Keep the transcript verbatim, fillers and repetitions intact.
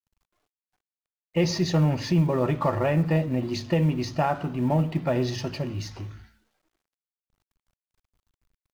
Essi sono un simbolo ricorrente negli stemmi di Stato di molti paesi socialisti.